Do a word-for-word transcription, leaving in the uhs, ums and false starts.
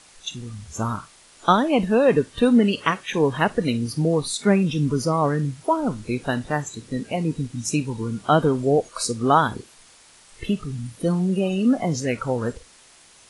Chilonzad. I had heard of too many actual happenings more strange and bizarre and wildly fantastic than anything conceivable in other walks of life. People in the film game, as they call it.